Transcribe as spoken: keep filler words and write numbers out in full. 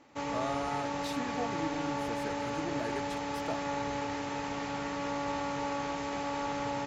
아, 칠공이공 주셨어요. 가족은 나에게 전부다.